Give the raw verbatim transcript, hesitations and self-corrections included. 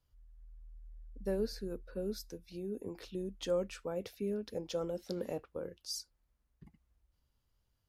Those who opposed the view include George Whitefield and Jonathan Edwards.